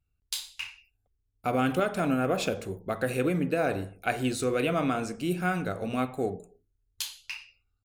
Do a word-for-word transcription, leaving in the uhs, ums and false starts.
Abantu ataano na bashatu bakaheebwa emidaari ah'eizooba ry'amamanzi g'eihanga omwaka ogu.